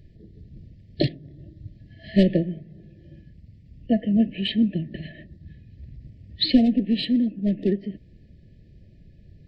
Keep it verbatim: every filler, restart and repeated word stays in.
হ্যাঁ দাদা, তাকে আমার ভীষণ দরকার। সে আমাকে ভীষণ অপমান করেছে।